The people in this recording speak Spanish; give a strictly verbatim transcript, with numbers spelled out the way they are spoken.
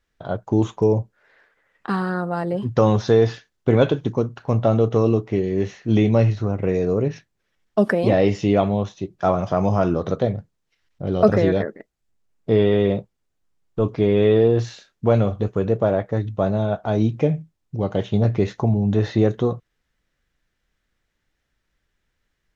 a Cusco. Ah, vale. Entonces, primero te estoy co- contando todo lo que es Lima y sus alrededores, Ok, y ahí sí vamos, sí, avanzamos al otro tema, a la ok, otra ok, ciudad. ok. Eh, lo que es, bueno, después de Paracas van a, a Ica, Huacachina, que es como un desierto